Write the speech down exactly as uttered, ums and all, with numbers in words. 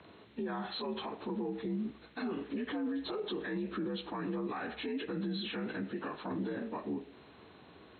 Yeah, so thought-provoking. Um, you can return to any previous point in your life, change a decision, and pick up from there. What would